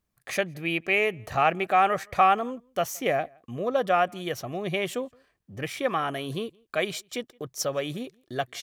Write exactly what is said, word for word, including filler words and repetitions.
क्षद्वीपे धार्मिकानुष्ठानं तस्य मूलजातीयसमूहेषु दृश्यमानैः कैश्चिद् उत्सवैः लक्ष्यते।